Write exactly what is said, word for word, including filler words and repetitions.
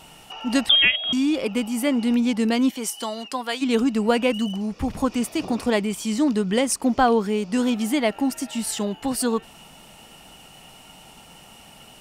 Depuis, des dizaines de milliers de manifestants ont envahi les rues de Ouagadougou pour protester contre la décision de Blaise Compaoré de réviser la Constitution pour se représenter.